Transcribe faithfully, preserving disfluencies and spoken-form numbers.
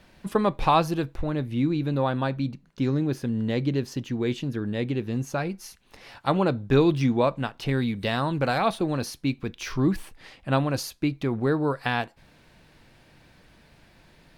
From a positive point of view, even though I might be dealing with some negative situations or negative insights, I want to build you up, not tear you down, but I also want to speak with truth, and I want to speak to where we're at.